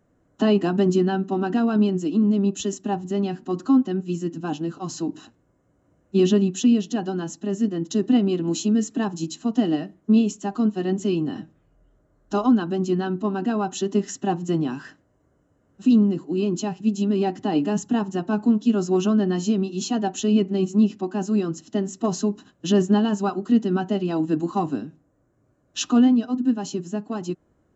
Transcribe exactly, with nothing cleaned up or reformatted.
Tajga będzie nam pomagała między innymi przy sprawdzeniach pod kątem wizyt ważnych osób. Jeżeli przyjeżdża do nas prezydent czy premier, musimy sprawdzić fotele, miejsca konferencyjne. To ona będzie nam pomagała przy tych sprawdzeniach. W innych ujęciach widzimy, jak Tajga sprawdza pakunki rozłożone na ziemi i siada przy jednej z nich, pokazując w ten sposób, że znalazła ukryty materiał wybuchowy. Szkolenie odbywa się w zakładzie